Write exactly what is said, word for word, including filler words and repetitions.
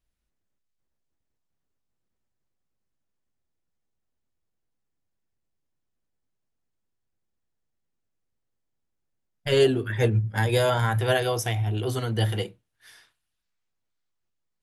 حلو حلو، إجابة هعتبرها إجابة صحيحة، الأذن الداخلية.